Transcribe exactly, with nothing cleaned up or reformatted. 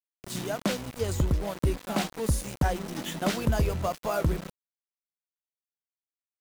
How many years we want they come go C I D? Now we know your papa